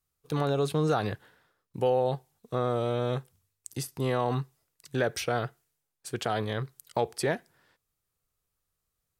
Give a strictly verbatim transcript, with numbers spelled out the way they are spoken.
optymalne rozwiązanie, bo yy, istnieją lepsze zwyczajnie opcje.